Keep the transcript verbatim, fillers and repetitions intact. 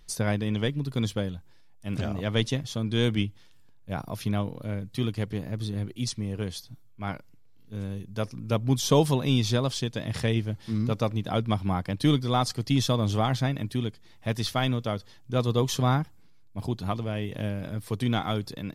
wedstrijden in de week moeten kunnen spelen. En ja, en, ja weet je, zo'n derby, ja, of je nou, uh, tuurlijk heb je, hebben ze hebben iets meer rust. Maar uh, dat, dat moet zoveel in jezelf zitten en geven, mm. dat dat niet uit mag maken. En tuurlijk, de laatste kwartier zal dan zwaar zijn. En tuurlijk, het is Feyenoord uit, dat wordt ook zwaar. Maar goed, hadden wij uh, Fortuna uit en,